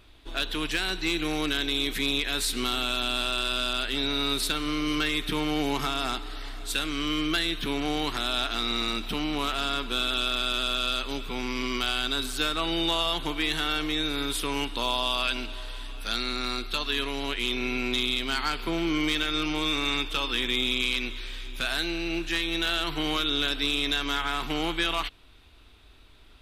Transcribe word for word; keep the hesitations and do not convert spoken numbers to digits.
أتجادلونني في أسماء سميتموها سميتموها أنتم وآباؤكم ما نزل الله بها من سلطان فانتظروا إني معكم من المنتظرين فأنجيناه والذين معه برحمة